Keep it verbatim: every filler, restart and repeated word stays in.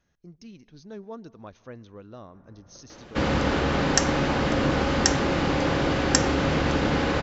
Indeed, it was no wonder that my friends were alarmed and insisted on...